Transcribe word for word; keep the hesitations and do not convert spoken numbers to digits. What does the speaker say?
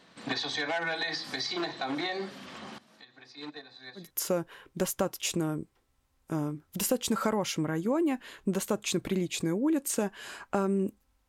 Находится достаточно, в достаточно хорошем районе, достаточно приличная улица.